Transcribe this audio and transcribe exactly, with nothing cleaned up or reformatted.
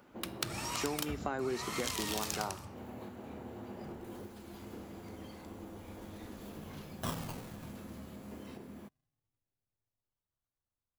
Show me five ways to get to Luanda.